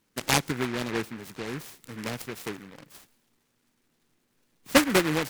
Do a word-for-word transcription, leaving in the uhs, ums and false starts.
to actively run away from his grace, and that's what Satan wants. Satan doesn't want